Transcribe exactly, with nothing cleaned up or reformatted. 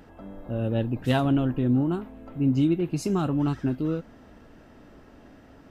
වැරදි ක්‍රියාවන් වලට යොමු වුණා. ඉතින් ජීවිතේ කිසිම අරමුණක් නැතුව